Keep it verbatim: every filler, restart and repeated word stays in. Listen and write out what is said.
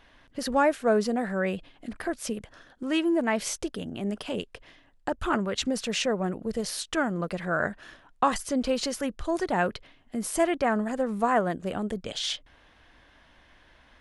His wife rose in a hurry and curtsied, leaving the knife sticking in the cake, upon which Mister Sherwin, with a stern look at her, ostentatiously pulled it out and set it down rather violently on the dish.